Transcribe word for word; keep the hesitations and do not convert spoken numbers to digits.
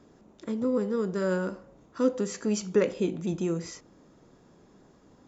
I know I know the how to squeeze blackhead videos